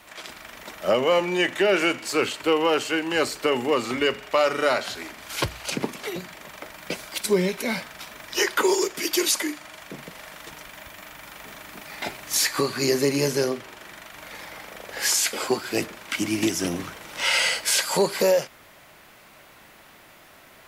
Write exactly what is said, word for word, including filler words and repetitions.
А вам не кажется, что ваше место возле параши? Кто это? Никола Питерский. Сколько я зарезал, сколько перерезал, сколько...